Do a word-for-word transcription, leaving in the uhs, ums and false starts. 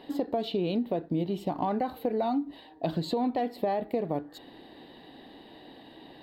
'n pasiënt wat mediese aandag verlang, 'n gesondheidswerker wat